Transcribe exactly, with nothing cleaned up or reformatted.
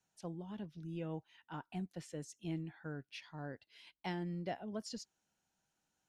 a lot of Leo uh, emphasis in her chart. And uh, let's just